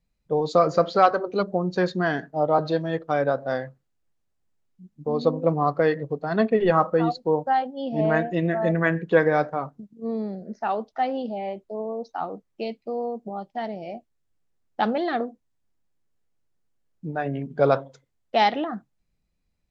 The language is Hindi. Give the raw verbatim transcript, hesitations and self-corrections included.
डोसा सबसे ज्यादा मतलब कौन से इसमें अ, राज्य में ये खाया जाता है? डोसा मतलब वहाँ का एक होता है ना कि यहाँ पे साउथ इसको का ही है इन्वेंट इन, पर इन्वेंट किया गया था। हम्म साउथ का ही है तो साउथ के तो बहुत सारे हैं। तमिलनाडु। नहीं, गलत। केरला।